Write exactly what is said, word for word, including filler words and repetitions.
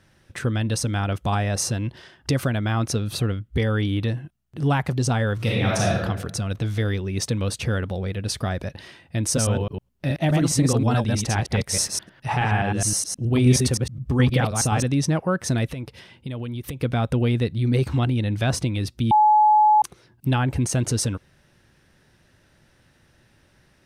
tremendous amount of bias and different amounts of sort of buried lack of desire of getting outside the comfort zone, at the very least, and most charitable way to describe it. And so every single one of these tactics has ways to break outside of these networks. And I think, you know, when you think about the way that you make money in investing is be non-consensus and